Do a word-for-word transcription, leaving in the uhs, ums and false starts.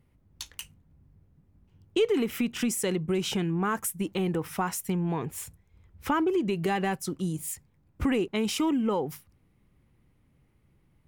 Eid al-Fitr celebration marks the end of fasting month. Family dey gather to eat, pray and show love.